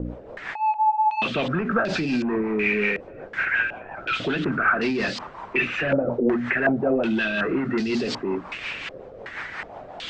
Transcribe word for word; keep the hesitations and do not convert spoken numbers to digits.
طب ليك بقى في التشكيلات البحريه، السمك والكلام ده، ولا ايه دنيتك فيه؟